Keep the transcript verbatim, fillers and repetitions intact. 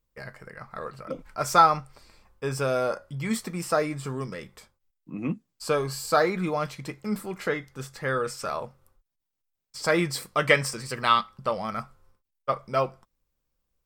Yeah, okay, there you go. I wrote it down. Yeah. Assam is uh, used to be Saeed's roommate. Mm-hmm. So Saeed, we want you to infiltrate this terrorist cell. Saeed's against this. He's like, nah, don't wanna. Oh, nope.